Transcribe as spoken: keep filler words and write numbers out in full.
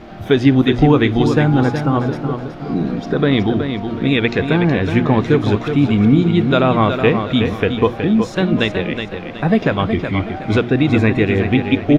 Faisiez-vous des pros avec vos scènes dans la petite enveloppe? C'était bien beau. Mais avec le temps, ce vieux compte-là vous a coûté des milliers de dollars en frais, puis vous ne faites pas une scène d'intérêt. Avec la banque Q, vous obtenez des intérêts élevés et